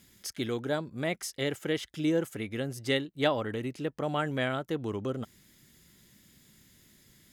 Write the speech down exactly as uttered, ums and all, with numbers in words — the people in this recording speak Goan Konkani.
पांच kilogram max air fresh clear fragrance gel ह्या ऑर्डरींतलें प्रमाण मेळ्ळां तें बरोबर ना.